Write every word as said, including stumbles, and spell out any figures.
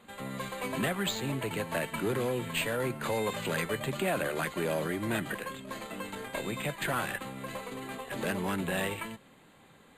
Never seemed to get that good old cherry cola flavor together like we all remembered it. But we kept trying. And then one day,